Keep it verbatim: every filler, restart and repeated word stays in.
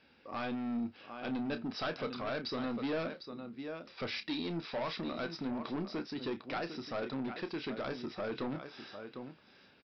einen, einen netten Zeitvertreib, sondern wir, sondern wir verstehen Forschen als eine grundsätzliche Geisteshaltung, eine kritische Geisteshaltung,